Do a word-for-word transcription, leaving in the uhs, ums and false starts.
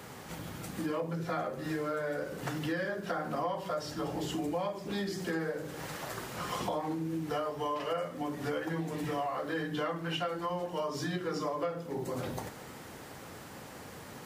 یا به تعبیر دیگه تنها فصل خصومات نیست که خان در واقع مدعی و مدعی علیه جمع بشن و قاضی قضاوت بکنن.